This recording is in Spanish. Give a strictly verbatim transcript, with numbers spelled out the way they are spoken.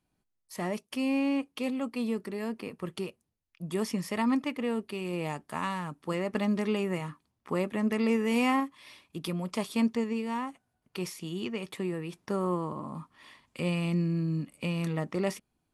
¿Sabes qué? ¿Qué es lo que yo creo que? Porque yo sinceramente creo que acá puede prender la idea, puede prender la idea y que mucha gente diga que sí. De hecho, yo he visto en, en la tele así